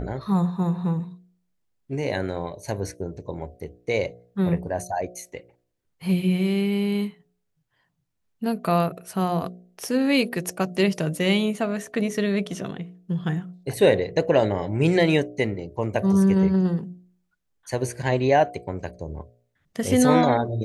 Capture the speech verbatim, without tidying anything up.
な。はんはんはん。で、あの、サブスクのとこ持ってって、これくうん。ださいっつって。へえ。なんかさ、ツーウィーク使ってる人は全員サブスクにするべきじゃないもはや。え、そうやで。だからな、みんなに言ってんねん。コンタうクトつけてる人。ーん。サブスク入りやってコンタクトの。え、私のそんなんある